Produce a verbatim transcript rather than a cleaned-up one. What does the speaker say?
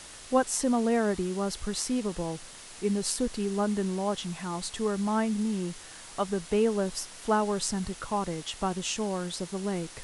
What similarity was perceivable in the sooty London lodging-house to remind me of the bailiff's flower-scented cottage by the shores of the lake?